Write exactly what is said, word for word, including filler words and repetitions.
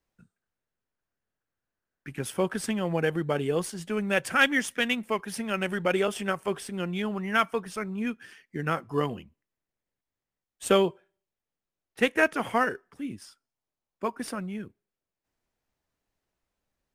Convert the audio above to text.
Because focusing on what everybody else is doing, that time you're spending focusing on everybody else, you're not focusing on you. And when you're not focused on you, you're not growing. So take that to heart, please. Focus on you.